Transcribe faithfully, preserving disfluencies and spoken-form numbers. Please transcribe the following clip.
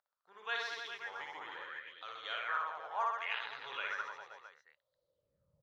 কোনোবাই চিঠি বহি কৰিলে আৰু ইয়াৰ পৰা বৰ বেয়া গোন্ধ ওলাইছে।